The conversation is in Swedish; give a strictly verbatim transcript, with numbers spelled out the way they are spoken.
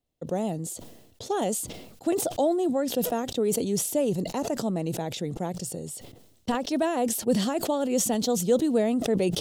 brands. Plus, Quince only works with factories that use safe and ethical manufacturing practices. Pack your bags with high-quality essentials you'll be wearing for vacation.